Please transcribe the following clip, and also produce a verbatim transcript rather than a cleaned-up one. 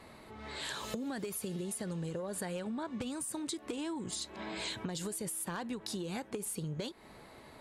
Uma descendência numerosa é uma bênção de Deus. Mas você sabe o que é descendente?